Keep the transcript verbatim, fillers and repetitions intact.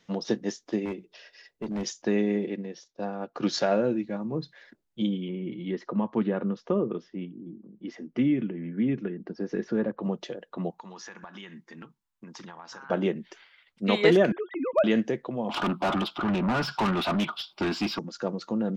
en este, en este, en esta cruzada, digamos, y, y es como apoyarnos todos y, y sentirlo y vivirlo. Y entonces eso era como chévere, como, como ser valiente, ¿no? Me enseñaba a ser valiente. No Y es que, peleando, sino valiente como a afrontar los problemas con los amigos. Entonces, si somos, quedamos con,